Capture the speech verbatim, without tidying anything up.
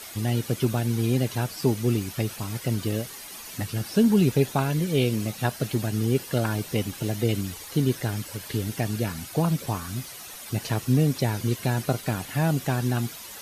ในปัจจุบันนี้นะครับสูบบุหรี่ไฟฟ้ากันเยอะนะครับซึ่งบุหรี่ไฟฟ้านี่เองนะครับปัจจุบันนี้กลายเป็นประเด็นที่มีการถกเถียงกันอย่างกว้างขวางนะครับเนื่องจากมีการประกาศห้ามการนำ